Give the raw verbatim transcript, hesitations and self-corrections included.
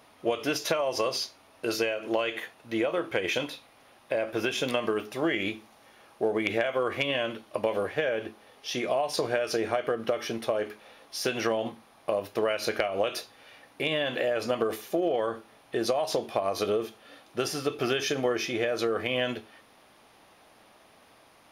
What this tells us is that, like the other patient at position number three, where we have her hand above her head, she also has a hyperabduction type syndrome of thoracic outlet. And as number four is also positive, this is the position where she has her hand